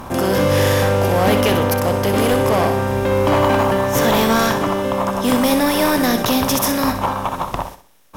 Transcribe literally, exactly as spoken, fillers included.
怖いけど使ってみるか。それは夢のような現実の